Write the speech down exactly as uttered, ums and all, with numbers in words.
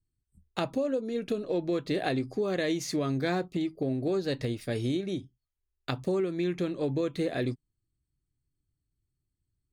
Apollo Milton Obote alikuwa rais wa ngapi kuongoza taifa hili? Apollo Milton Obote alikuwa